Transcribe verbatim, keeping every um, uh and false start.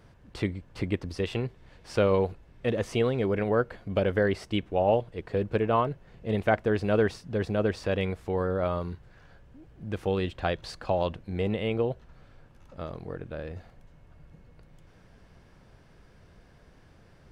to to get the position. So at a ceiling it wouldn't work, but a very steep wall it could put it on. And in fact, there's another s there's another setting for um, the foliage types called min angle. Um, where did I?